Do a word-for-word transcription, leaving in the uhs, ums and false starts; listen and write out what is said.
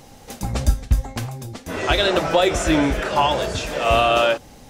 I got into bikes in college. Uh,